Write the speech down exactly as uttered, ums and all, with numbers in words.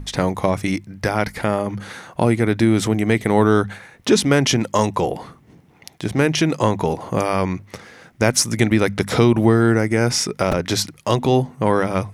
town coffee dot com. All you got to do is when you make an order, just mention Uncle. Just mention Uncle. Um, that's going to be like the code word, I guess. Uh, just Uncle or uh,